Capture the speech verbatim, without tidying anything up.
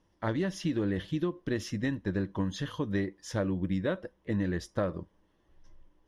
Había sido elegido presidente del Consejo de Salubridad en el estado.